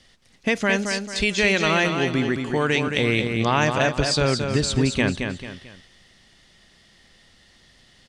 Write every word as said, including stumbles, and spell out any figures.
Hey friends, hey friends, T J and I will be recording a live episode this weekend.